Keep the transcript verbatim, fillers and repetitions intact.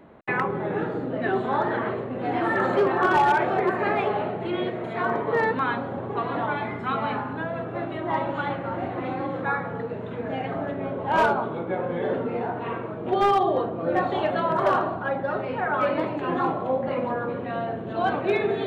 No. It's too hard. It's like, you need to stop. Come on. Come on. Oh, wait. No, no, no. Oh my God. Oh. Look up there. Whoa. That thing is awesome. Are those hair on it? I don't know how old they were because. Look, here's